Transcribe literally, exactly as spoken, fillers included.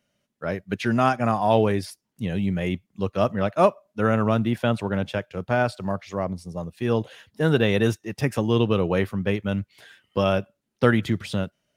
right? But you're not going to always, you know, you may look up and you're like, oh, they're in a run defense. We're going to check to a pass. DeMarcus Robinson's on the field. At the end of the day, it is, it takes a little bit away from Bateman, but thirty-two percent